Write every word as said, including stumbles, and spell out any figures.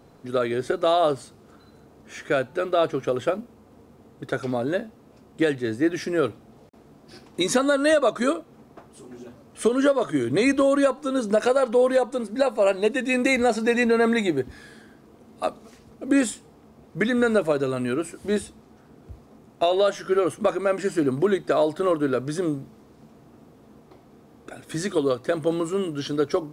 bir daha gelirse daha az şikayetten daha çok çalışan bir takım haline geleceğiz diye düşünüyorum. İnsanlar neye bakıyor? Sonuca. Sonuca bakıyor. Neyi doğru yaptınız, ne kadar doğru yaptınız bir laf var. Hani ne dediğin değil, nasıl dediğin önemli gibi. Biz bilimden de faydalanıyoruz. Biz Allah'a şükürler olsun. Bakın ben bir şey söyleyeyim. Bu ligde Altınordu'yla bizim yani fizik olarak tempomuzun dışında çok